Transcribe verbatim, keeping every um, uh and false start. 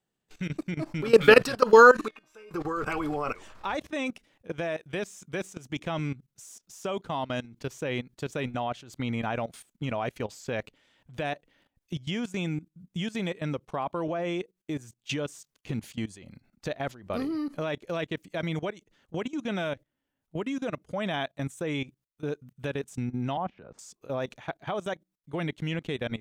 We invented the word. We can say the word how we want to. I think that this this has become so common to say to say nauseous, meaning I don't, you know, I feel sick, that using using it in the proper way is just confusing to everybody. Mm-hmm. Like like if I mean, what what are you gonna what are you gonna point at and say that that it's nauseous? Like how, how is that going to communicate anything?